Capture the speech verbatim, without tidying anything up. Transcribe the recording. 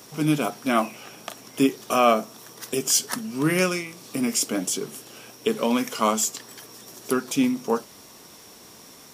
Open it up. Now, the uh, it's really inexpensive. It only costs thirteen dollars, fourteen dollars.